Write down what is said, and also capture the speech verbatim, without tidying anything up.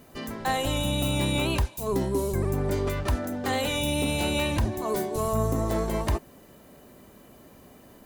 Ay, oh, oh. Ay, oh, oh.